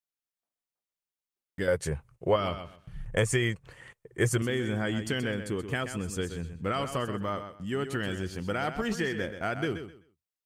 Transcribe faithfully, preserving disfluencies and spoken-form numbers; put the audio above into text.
Gotcha. Wow. wow. And see, it's amazing how you turn that into a counseling session. But I was talking about your transition. But I appreciate that. I do.